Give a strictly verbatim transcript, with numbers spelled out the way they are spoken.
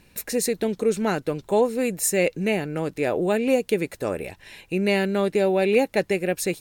Αύξηση των κρουσμάτων COVID σε Νέα Νότια Ουαλία και Βικτόρια. Η Νέα Νότια Ουαλία κατέγραψε